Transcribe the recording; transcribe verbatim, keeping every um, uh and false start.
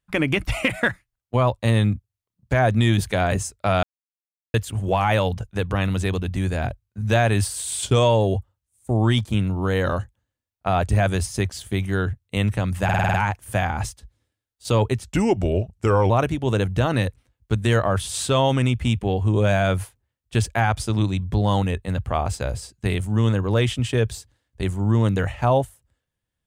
going to get there. Well, and bad news, guys. Uh, it's wild that Brandon was able to do that. That is so freaking rare uh, to have a six-figure income that fast. So it's doable. There are a lot of people that have done it, but there are so many people who have just absolutely blown it in the process. They've ruined their relationships. They've ruined their health.